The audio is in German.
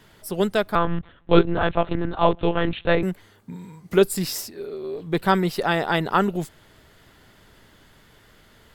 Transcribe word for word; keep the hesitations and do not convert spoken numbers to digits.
runterkamen, wollten einfach in ein Auto reinsteigen. Plötzlich äh, bekam ich ein, einen Anruf